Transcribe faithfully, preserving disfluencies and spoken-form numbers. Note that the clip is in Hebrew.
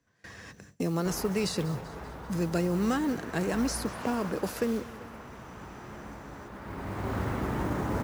היומן הסודי שלו. וביומן היה מסופר באופן